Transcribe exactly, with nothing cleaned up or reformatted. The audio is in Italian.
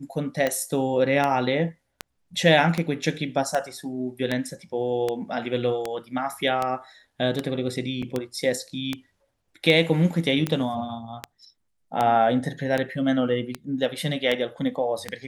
un contesto reale, c'è anche quei giochi basati su violenza tipo a livello di mafia, eh, tutte quelle cose di polizieschi, che comunque ti aiutano a, a interpretare più o meno le, vi- la visione che hai di alcune cose, perché